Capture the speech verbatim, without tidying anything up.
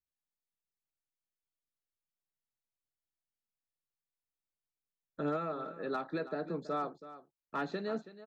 اه العقليه بتاعتهم صعبه. عشان يا اسطى